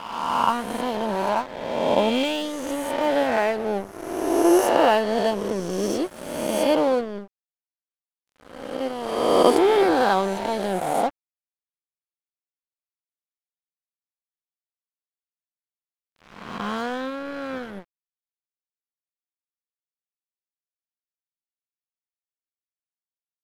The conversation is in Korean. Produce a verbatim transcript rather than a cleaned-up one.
아, 어메이징 말고 말고 새로운 소리가 나오는 사이즈를 봐. 아,